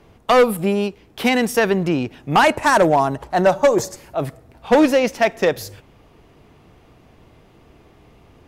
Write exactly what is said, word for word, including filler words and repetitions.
of the Canon seven D, my Padawan and the host of Jose's Tech Tips.